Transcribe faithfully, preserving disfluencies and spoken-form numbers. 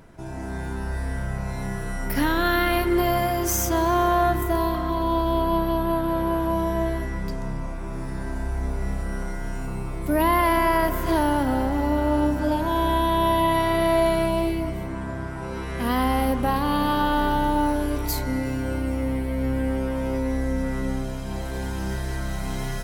Kindness of the heart, breath of life, I bow to.